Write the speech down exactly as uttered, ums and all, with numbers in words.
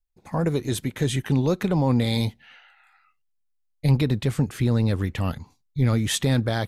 part of it is because you can look at a Monet and get a different feeling every time. You know, you stand back,